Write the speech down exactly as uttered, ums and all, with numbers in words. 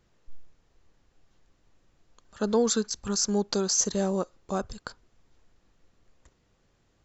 продолжить просмотр сериала папик